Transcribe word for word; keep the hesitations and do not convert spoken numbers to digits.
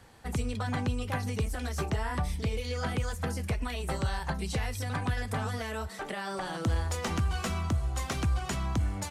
Тини банамини каждый день со мной всегда. Лерили Ларила спросит, как мои дела. Отвечаю, все нормально, тралалеро, тралала.